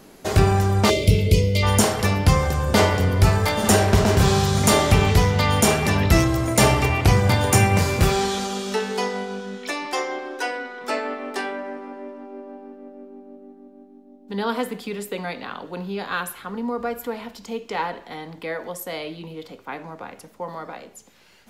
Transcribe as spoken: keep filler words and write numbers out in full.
Manila has the cutest thing right now. When he asks, how many more bites do I have to take, Dad? And Garrett will say, you need to take five more bites or four more bites.